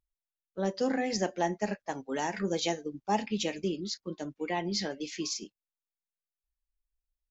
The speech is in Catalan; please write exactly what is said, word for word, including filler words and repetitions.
La torre és de planta rectangular rodejada d'un parc i jardins contemporanis a l'edifici.